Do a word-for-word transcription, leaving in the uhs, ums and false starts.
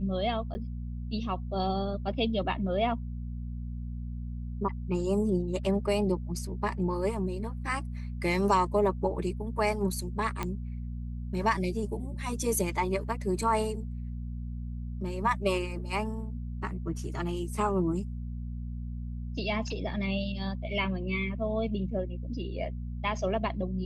mới không? Có đi học, ờ, có thêm nhiều bạn mới không? Bạn bè em thì em quen được một số bạn mới ở mấy nước khác. Kiểu em vào câu lạc bộ thì cũng quen một số bạn. Mấy bạn đấy thì cũng hay chia sẻ tài liệu các thứ cho em. Mấy bạn bè, mấy anh bạn của chị dạo này sao rồi? Chị à, chị dạo này ờ, tại làm ở nhà thôi, bình thường thì cũng chỉ ờ, đa số là bạn đồng nghiệp